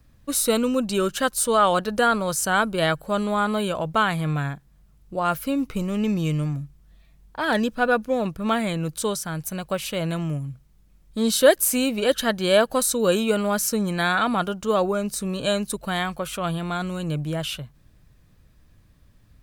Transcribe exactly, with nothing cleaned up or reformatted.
Usua no mu de otwa to a odeda no saa bea ko no ano ye oba ahema wa afempinu ne mienu mu a nipa bebro mpem ahenu to santene kwohwe na mu. Nhyira T V etwa de ekoso wa yiyo no aso nyina amadodo a wantumi entu kwan ankwohwe ohema no anya bi ahwe.